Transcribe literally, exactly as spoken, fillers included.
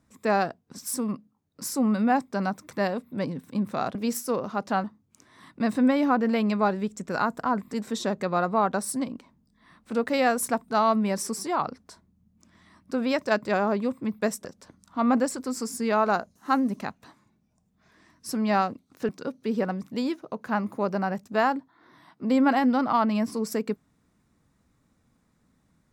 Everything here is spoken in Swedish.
Zoom-möten att klä upp mig inför. Visst så har trans- Men för mig har det länge varit viktigt att alltid försöka vara vardagssnygg. För då kan jag slappna av mer socialt. Då vet jag att jag har gjort mitt bästa. Har man dessutom sociala handikapp som jag följt upp i hela mitt liv och kan koderna rätt väl, blir man ändå en aningens osäker.